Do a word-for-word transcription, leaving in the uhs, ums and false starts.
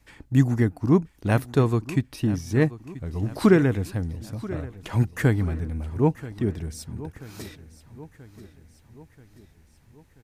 미국의 그룹 Leftover Cuties의 우쿨렐레를 사용해서 경쾌하게 만드는 음악으로 띄워드렸습니다.